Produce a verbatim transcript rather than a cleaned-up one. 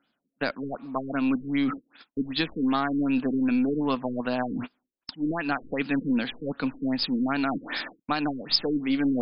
that rock bottom, would you would you just remind them that in the middle of all that, you might not save them from their circumstance, and you might not might not save even